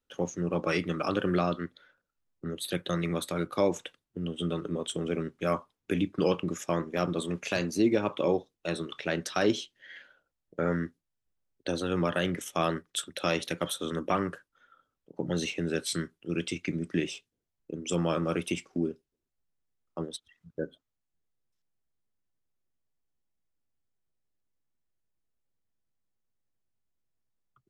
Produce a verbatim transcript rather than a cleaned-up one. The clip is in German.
getroffen oder bei irgendeinem anderen Laden und uns direkt dann irgendwas da gekauft und dann sind dann immer zu unseren, ja, beliebten Orten gefahren. Wir haben da so einen kleinen See gehabt auch, also einen kleinen Teich. Ähm, Da sind wir mal reingefahren zum Teich. Da gab es da so eine Bank. Da konnte man sich hinsetzen. So richtig gemütlich. Im Sommer immer richtig cool. Haben uns hingesetzt.